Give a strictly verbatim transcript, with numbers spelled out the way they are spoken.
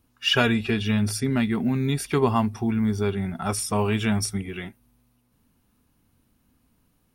شریک جنسی مگه اون نیست که با هم پول میذارین از ساقی جنس میگیرین؟